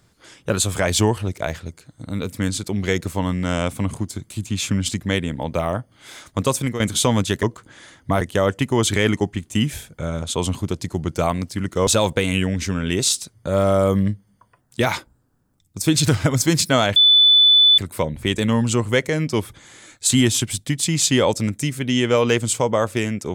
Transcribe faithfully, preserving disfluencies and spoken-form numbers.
Ja, dat is al vrij zorgelijk eigenlijk. Tenminste, het ontbreken van een, uh, van een goed kritisch journalistiek medium al daar. Want dat vind ik wel interessant, want Jack ook. Maar jouw artikel is redelijk objectief. Uh, zoals een goed artikel betaamt natuurlijk ook. Zelf ben je een jong journalist. Um, ja, wat vind je, wat vind je nou eigenlijk van? Vind je het enorm zorgwekkend? Of zie je substituties? Zie je alternatieven die je wel levensvatbaar vindt? Of